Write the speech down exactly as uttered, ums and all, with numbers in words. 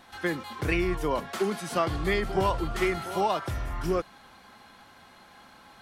bin Redor und sie sagen, nee, boah, und gehen fort.